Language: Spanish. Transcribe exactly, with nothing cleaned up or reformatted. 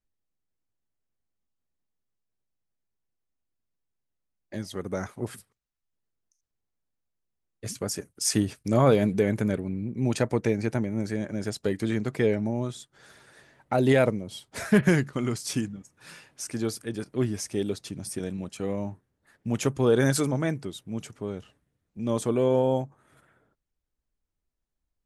Es verdad. Uf, espacial. Sí, no, deben, deben tener un- mucha potencia también en ese, en ese aspecto. Yo siento que debemos aliarnos con los chinos. Es que ellos, ellos, uy, es que los chinos tienen mucho, mucho poder en esos momentos, mucho poder. No solo